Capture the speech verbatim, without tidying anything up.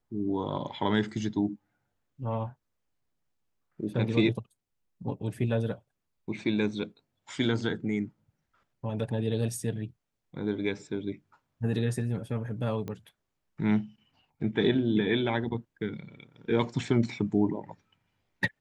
وحرامية في كي جي اتنين. اه، عشان وكان دي في برضه ايه؟ تحفة. والفيل الازرق. والفيل الأزرق. والفيل الأزرق اتنين. وعندك نادي الرجال السري. نادي الرجال السري. نادي الرجال السري دي من الافلام اللي بحبها قوي برضه. مم. انت ايه اللي, ايه اللي عجبك، آه، ايه اكتر فيلم بتحبه له عامة؟